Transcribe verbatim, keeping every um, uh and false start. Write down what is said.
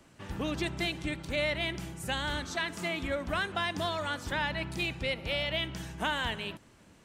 Who'd you think you're kidding? Sunshine say you're run by morons, try to keep it hidden, honey.